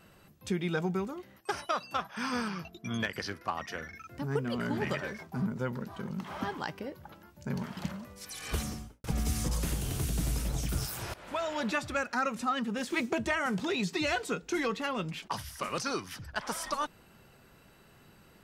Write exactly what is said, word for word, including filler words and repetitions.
two D level builder? Negative, Barjo. That would be cool, Negative. though. I know, they won't do it. I'd like it. They won't do it. Well, we're just about out of time for this week, but Darren, please, the answer to your challenge. Affirmative. At the start...